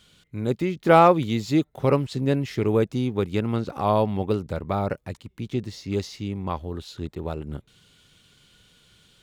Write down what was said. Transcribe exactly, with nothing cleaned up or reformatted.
نٔتیٖجہٕ درٛاو یہِ زِ خُرم سٕنٛدٮ۪ن شروٗعٲتی ؤرۍیَن منٛز آو مُغل دربار اَکہِ پیچیدٕ سیٲسی ماحولہٕ سۭتۍ ولنہٕ۔